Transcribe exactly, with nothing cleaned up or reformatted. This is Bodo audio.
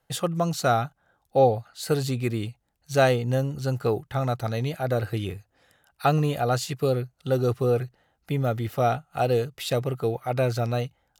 सतबांसा, अ सोरजिगिरि जाय नों जोंखौ थांना थानायनि आदार होयो, आंनि आलासिफोर, लोगोफोर, बिमा-बिफा आरो फिसाफोरखौ आदार जानाय